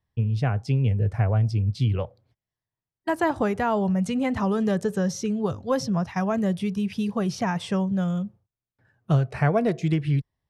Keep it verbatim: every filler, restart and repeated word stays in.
一下今年的台湾经济咯。那再回到我们今天讨论的这则新闻，为什么台湾的 G D P 会下修呢？呃，台湾的 G D P